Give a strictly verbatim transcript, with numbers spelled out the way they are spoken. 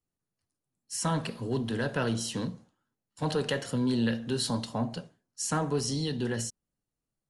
cinq route de l'Apparition, trente-quatre mille deux cent trente Saint-Bauzille-de-Lacy